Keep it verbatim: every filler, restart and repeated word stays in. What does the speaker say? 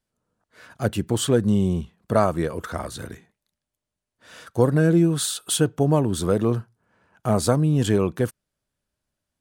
A ti poslední právě odcházeli. Cornelius se pomalu zvedl a zamířil ke